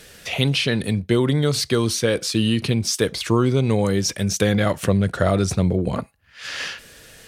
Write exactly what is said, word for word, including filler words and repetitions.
tension in building your skill set so you can step through the noise and stand out from the crowd is number one.